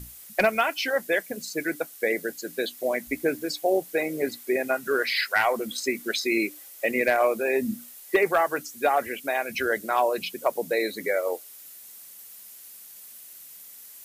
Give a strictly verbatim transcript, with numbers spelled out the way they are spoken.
And I'm not sure if they're considered the favorites at this point, because this whole thing has been under a shroud of secrecy. And, you know, the Dave Roberts, the Dodgers manager, acknowledged a couple days ago